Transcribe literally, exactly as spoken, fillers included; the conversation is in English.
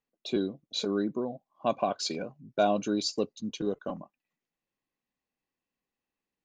two. Cerebral hypoxia. Bowdre slipped into a coma.